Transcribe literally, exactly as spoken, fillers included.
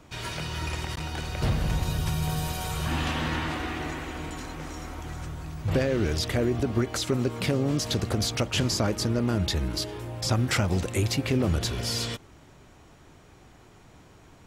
Bearers carried the bricks from the kilns to the construction sites in the mountains. Some traveled eighty kilometers.